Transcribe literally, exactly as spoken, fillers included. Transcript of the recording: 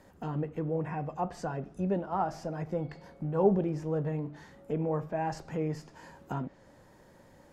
Um, it won't have upside, even us, and I think nobody's living a more fast-paced, um,